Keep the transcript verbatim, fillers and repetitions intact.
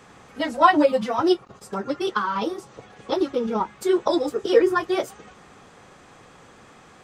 There's one way to draw me. Start with the eyes, and you can draw two ovals for ears like this.